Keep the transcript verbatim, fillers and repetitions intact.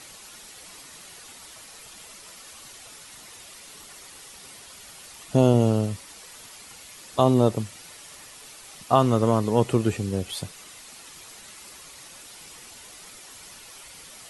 He, anladım. Anladım anladım. Oturdu şimdi hepsi.